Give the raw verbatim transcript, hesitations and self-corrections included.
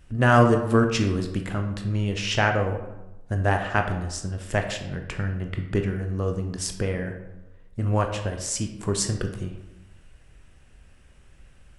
Now that virtue has become to me a shadow, and that happiness and affection are turned into bitter and loathing despair, in what should I seek for sympathy?